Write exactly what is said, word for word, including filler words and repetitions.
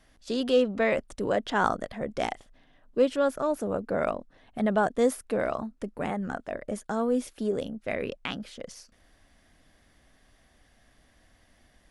She gave birth to a child at her death, which was also a girl, and about this girl, the grandmother is always feeling very anxious.